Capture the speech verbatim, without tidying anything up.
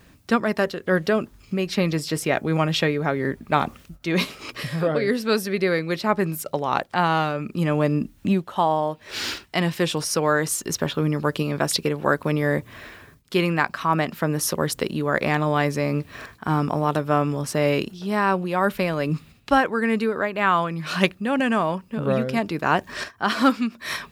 don't write that or don't make changes just yet. We want to show you how you're not doing right. what you're supposed to be doing, which happens a lot. Um, you know, when you call an official source, especially when you're working investigative work, when you're getting that comment from the source that you are analyzing, um, a lot of them will say, yeah, we are failing, but we're going to do it right now. And you're like, no, no, no, no, right. you can't do that. Um,